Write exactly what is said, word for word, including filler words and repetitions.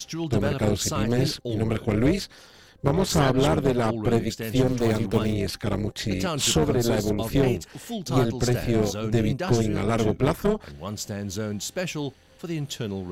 de mercados y pymes. Mi nombre es Juan Luis. Vamos a hablar de la predicción de Anthony Scaramucci sobre la evolución y el precio de Bitcoin a largo plazo.